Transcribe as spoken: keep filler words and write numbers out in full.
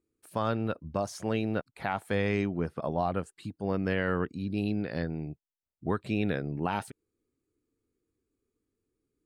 fun, bustling cafe with a lot of people in there eating and working and laughing.